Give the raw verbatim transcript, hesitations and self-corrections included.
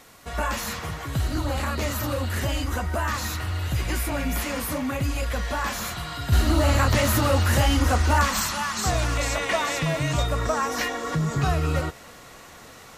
Não é rabeço, eu que reino, rapaz. Eu sou M C, eu sou Maria Capaz. Não é rabeço, eu que reino, rapaz. Maria Capaz, Maria Capaz.